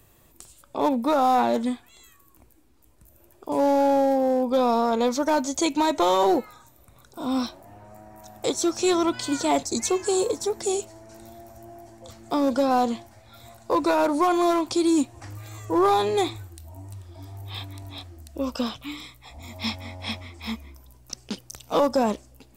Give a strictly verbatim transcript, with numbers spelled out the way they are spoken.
Oh god. Oh god, I forgot to take my bow. Uh, it's okay, little kitty cats. It's okay, it's okay. Oh god. Oh god, run, little kitty. Run. Oh god. Oh god.